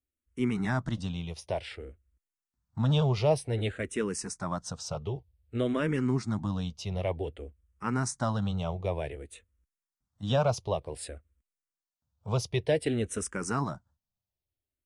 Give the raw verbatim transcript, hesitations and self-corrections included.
и меня определили в старшую. Мне ужасно не хотелось оставаться в саду, но маме нужно было идти на работу. Она стала меня уговаривать. Я расплакался. Воспитательница сказала: